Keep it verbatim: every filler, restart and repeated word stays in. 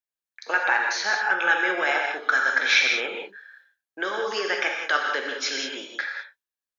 La pansa, en la meua època de creixement, no gaudia d'aquest toc de mig líric.